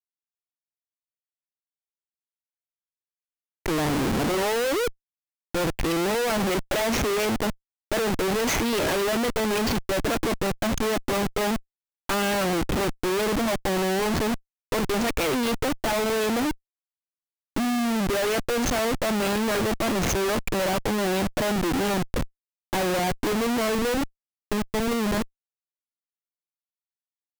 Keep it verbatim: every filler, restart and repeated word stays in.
Claro, porque no va a generar accidentes. Pero entonces sí, háblame también si otra propuesta que de pronto a recuerdos o conocen, porque esa que dijiste está buena. Y yo había pensado también en algo parecido que era como un emprendimiento. Allá tienen algo en común.